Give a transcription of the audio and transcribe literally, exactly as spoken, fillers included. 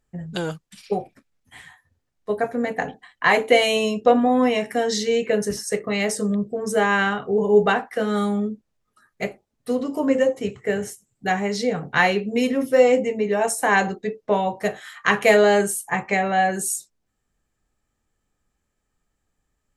Ah, Pouco, pouco apimentado. Aí tem pamonha, canjica, não sei se você conhece o mungunzá, o rubacão. É tudo comida típicas da região. Aí milho verde, milho assado, pipoca, aquelas, aquelas